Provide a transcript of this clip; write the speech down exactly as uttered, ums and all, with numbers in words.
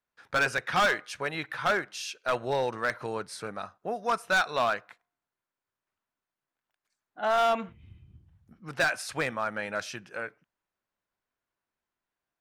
But as a coach, when you coach a world record swimmer, well, what's that like? Um, With that swim, I mean, I should... Uh...